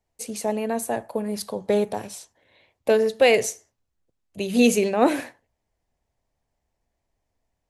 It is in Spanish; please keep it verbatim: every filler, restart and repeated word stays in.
y salen hasta con escopetas. Entonces, pues, difícil, ¿no?